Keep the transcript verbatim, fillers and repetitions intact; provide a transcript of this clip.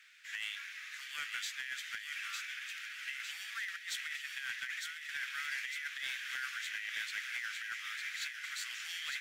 the Columbus newspapers. The only reason we did that, because we had wrote an Andy, whatever his name is, I can't remember, he said it was the Holy